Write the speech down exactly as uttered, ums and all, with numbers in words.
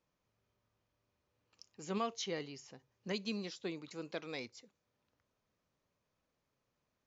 замолчи алиса найди мне что нибудь в интернете